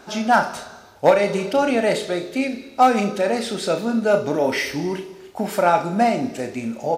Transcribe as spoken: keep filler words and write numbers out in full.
imaginat. Ori editorii respectivi au interesul să vândă broșuri cu fragmente din